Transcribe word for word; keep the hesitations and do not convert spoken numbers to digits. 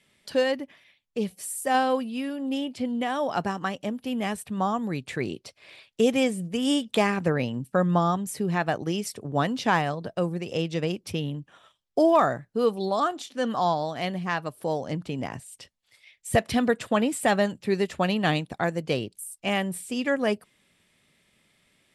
childhood? If so, you need to know about my Empty Nest Mom Retreat. It is the gathering for moms who have at least one child over the age of eighteen or who have launched them all and have a full empty nest. September twenty-seventh through the twenty-ninth are the dates, and Cedar Lake